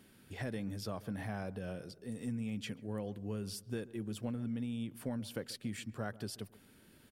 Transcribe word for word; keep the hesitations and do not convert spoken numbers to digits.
beheading has often had uh, in, in the ancient world was that it was one of the many forms of execution practiced of